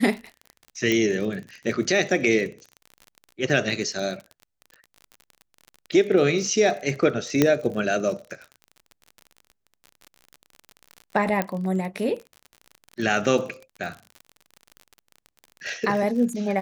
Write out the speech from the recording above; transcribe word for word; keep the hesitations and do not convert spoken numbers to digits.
Sí, de una. Escuchá esta que, esta la tenés que saber. ¿Qué provincia es conocida como la Docta? Para, ¿como la qué? La Docta. A ver, decime